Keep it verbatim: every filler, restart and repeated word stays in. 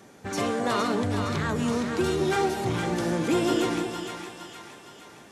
Too long, now you'll be your family.